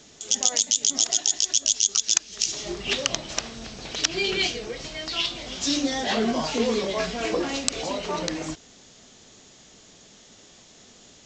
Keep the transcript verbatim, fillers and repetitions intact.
今年月底不是今年冬天？今年是保护的花圈。